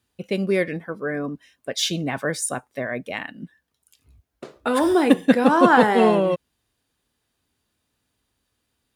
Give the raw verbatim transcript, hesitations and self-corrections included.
anything weird in her room, but she never slept there again. Oh my God.